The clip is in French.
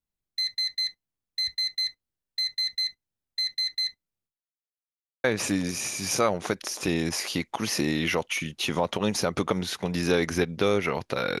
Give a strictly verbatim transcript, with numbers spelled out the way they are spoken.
Ouais, c'est c'est ça en fait, c'est ce qui est cool, c'est genre tu, tu vas en ton rythme, c'est un peu comme ce qu'on disait avec Zelda, genre t'as